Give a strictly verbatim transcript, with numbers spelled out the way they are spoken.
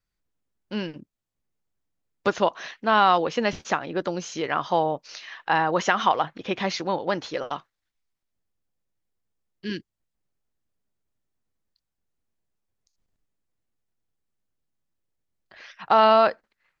嗯。不错，那我现在想一个东西，然后，呃，我想好了，你可以开始问我问题了。嗯，呃，